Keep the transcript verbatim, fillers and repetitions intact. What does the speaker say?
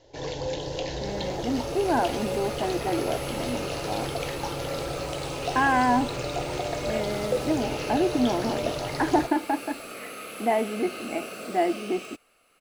えー、でも今運動されたりはしないんですか？ああ、えー、でも歩くのは大事ですね。大事です。